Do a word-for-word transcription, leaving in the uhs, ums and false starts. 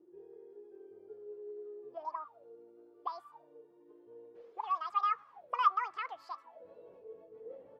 You little base. You're really nice right now. Some of that no encounter shit.